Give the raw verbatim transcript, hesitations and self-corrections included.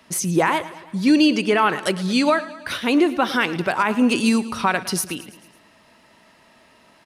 yet, you need to get on it. Like, you are kind of behind, but I can get you caught up to speed.